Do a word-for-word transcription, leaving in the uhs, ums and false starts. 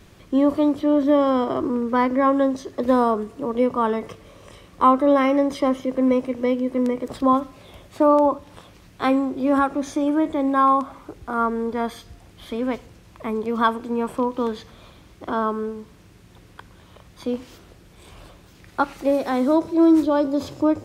You can choose a um, background and the, what do you call it, outer line and stuff. You can make it big, you can make it small. So, and you have to save it, and now um, just save it and you have it in your photos. Um, see. Okay, I hope you enjoyed this quick